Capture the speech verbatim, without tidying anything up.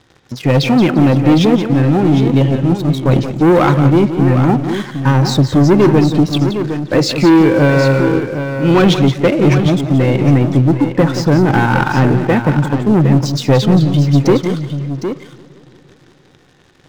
situation, mais on a déjà finalement les, les réponses en soi. Il faut arriver finalement à se poser les bonnes questions. Parce que euh, moi je l'ai fait et je pense qu'on a, on a été beaucoup de personnes à, à le faire quand on se retrouve dans une situation de difficulté.